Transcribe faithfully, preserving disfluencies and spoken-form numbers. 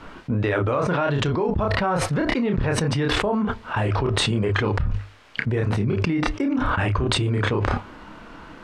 Der Börsenradio To Go Podcast wird Ihnen präsentiert vom Heiko Theme Club. Werden Sie Mitglied im Heiko Theme Club.